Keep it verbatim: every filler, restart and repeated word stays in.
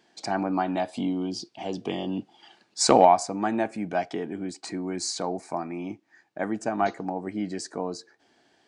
time with my nephews has been so awesome. My nephew Beckett, who's two, is so funny. Every time I come over, he just goes,